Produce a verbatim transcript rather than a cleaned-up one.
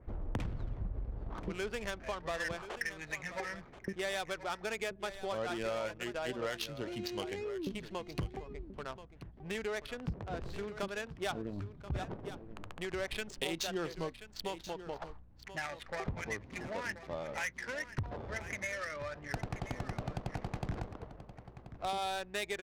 We're losing hemp farm, by the way. We're losing hemp farm? Yeah, yeah, but I'm gonna get my squad Already, back. Uh, new, new directions or keep smoking? Keep smoking, keep smoking, for now. New directions, uh, soon coming in. Yeah, soon coming in. Yeah. New directions. H or smoke? Smoke, smoke, smoke. Now, squad one, if you want, I could broken arrow on your... Uh, negative.